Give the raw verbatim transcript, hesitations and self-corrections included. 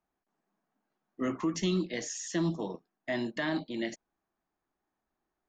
Recruiting is simple and done in a